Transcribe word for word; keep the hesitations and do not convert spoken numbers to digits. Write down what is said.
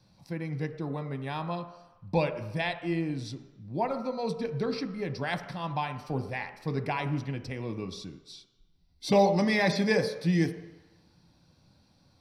fitting Victor Wembanyama, but that is one of the most, there should be a draft combine for that, for the guy who's going to tailor those suits. So let me ask you this. Do you,